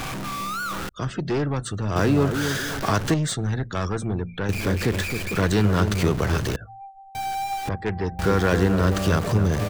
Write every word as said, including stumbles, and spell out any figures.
काफी देर बाद सुधा आई और आते ही सुनहरे कागज में लिपटा एक पैकेट राजेंद्र नाथ की ओर बढ़ा दिया। पैकेट देखकर राजेंद्र नाथ की आंखों में